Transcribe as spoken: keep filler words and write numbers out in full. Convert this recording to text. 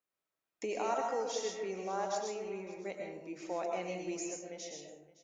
The article should be largely rewritten before any resubmission.